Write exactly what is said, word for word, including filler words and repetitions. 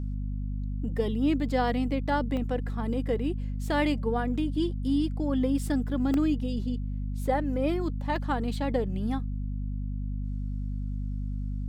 ग'लियें बजारें ते ढाबें पर खाने करी साढ़े गुआंढी गी ई कोलेई संक्रमण होई गेई ही सै में उत्थै खाने शा डरनी आं।